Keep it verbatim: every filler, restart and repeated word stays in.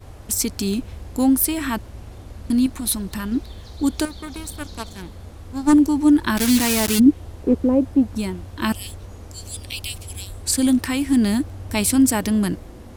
University, गंसे हादोरारि फसंथान, उत्तर प्रदेश सोरखारजों गुबुन गुबुन आरोंदायारि, एप्लाइड बिगियान आरो गुबुन आयदाफोराव सोलोंथाय होनो गायसनजादोंमोन।